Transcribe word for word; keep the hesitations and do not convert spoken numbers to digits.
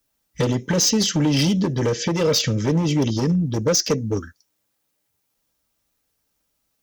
Elle est placée sous l'égide de la Fédération vénézuélienne de basket-ball.